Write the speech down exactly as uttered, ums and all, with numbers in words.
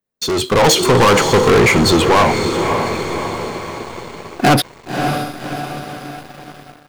but also for large corporations as well.